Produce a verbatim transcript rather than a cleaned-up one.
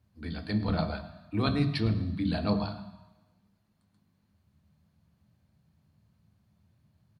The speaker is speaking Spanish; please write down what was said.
de la temporada lo han hecho en Vilanova.